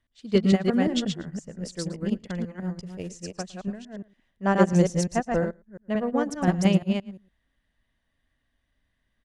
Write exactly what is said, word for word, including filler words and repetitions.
She did never mention her, said Mister Whitney, turning around to face his questioner. Not as Missus Pepper, never once by name.